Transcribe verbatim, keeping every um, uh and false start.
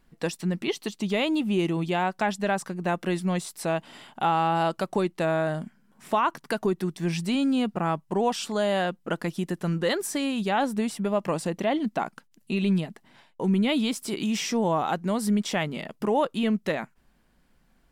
То, что напишет, то, что я не верю. Я каждый раз, когда произносится а, какой-то факт, какое-то утверждение про прошлое, про какие-то тенденции, я задаю себе вопрос, а это реально так или нет? У меня есть еще одно замечание про ИМТ.